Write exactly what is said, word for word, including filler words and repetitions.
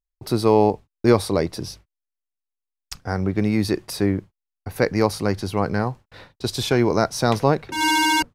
or the oscillators, and we're going to use it to affect the oscillators right now, just to show you what that sounds like.